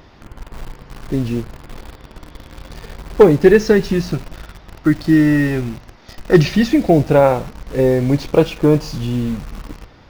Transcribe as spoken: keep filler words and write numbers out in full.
Entendi. Pô, interessante isso, porque é difícil encontrar é, muitos praticantes de